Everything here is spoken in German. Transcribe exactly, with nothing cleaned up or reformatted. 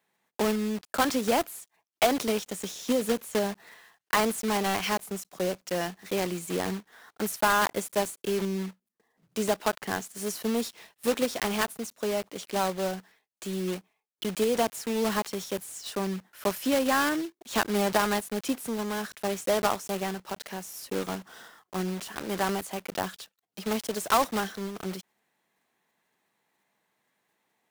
und konnte jetzt endlich, dass ich hier sitze, eins meiner Herzensprojekte realisieren. Und zwar ist das eben dieser Podcast. Das ist für mich wirklich ein Herzensprojekt. Ich glaube, die Idee dazu hatte ich jetzt schon vor vier Jahren. Ich habe mir damals Notizen gemacht, weil ich selber auch sehr gerne Podcasts höre und habe mir damals halt gedacht, ich möchte das auch machen und ich